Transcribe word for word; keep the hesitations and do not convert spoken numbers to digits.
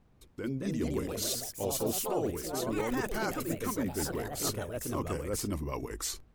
then medium Wix, also slow Wix. We're on the path of becoming big Wix. Okay, that's enough about Wix.